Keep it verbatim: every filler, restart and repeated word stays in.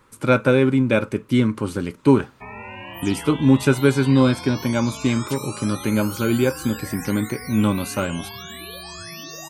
trata de brindarte tiempos de lectura. ¿Listo? Muchas veces no es que no tengamos tiempo o que no tengamos la habilidad, sino que simplemente no nos sabemos.